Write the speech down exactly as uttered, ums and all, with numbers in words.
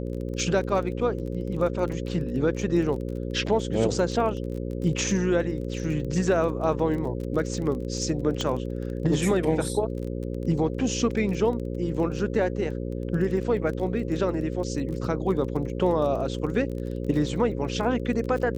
je suis d'accord avec toi, il, il va faire du kill, il va tuer des gens. Je pense que ouais. sur sa charge, il tue, allez, il tue dix avant humains, maximum, si c'est une bonne charge. Les Donc humains, ils vont penses... faire quoi? Ils vont tous choper une jambe et ils vont le jeter à terre. L'éléphant, il va tomber. Déjà, un éléphant, c'est ultra gros, il va prendre du temps à, à se relever. Et les humains, ils vont le charger que des patates.